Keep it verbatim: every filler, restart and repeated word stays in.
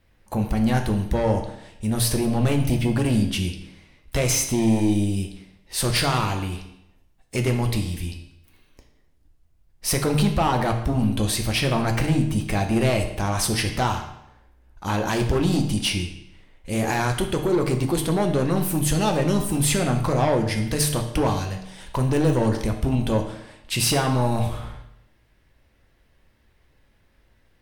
accompagnato un po' i nostri momenti più grigi, testi sociali ed emotivi. Se Con chi paga, appunto, si faceva una critica diretta alla società, al, ai politici e a tutto quello che di questo mondo non funzionava e non funziona ancora oggi, un testo attuale, con delle volte, appunto, ci siamo